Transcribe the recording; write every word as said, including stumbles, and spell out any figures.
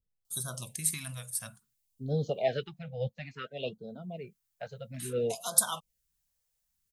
के साथ लगती है, श्रीलंका के साथ। नहीं सर, ऐसा तो फिर बहुत से के साथ में लगते हैं ना हमारी, ऐसा तो फिर। अच्छा आप